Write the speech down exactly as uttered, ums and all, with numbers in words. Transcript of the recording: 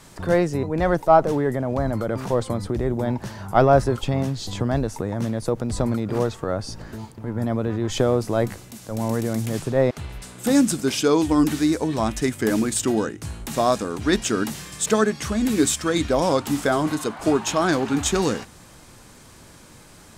It's crazy. We never thought that we were going to win, but of course once we did win, our lives have changed tremendously. I mean, it's opened so many doors for us. We've been able to do shows like the one we're doing here today. Fans of the show learned the Olate family story. Father, Richard, started training a stray dog he found as a poor child in Chile.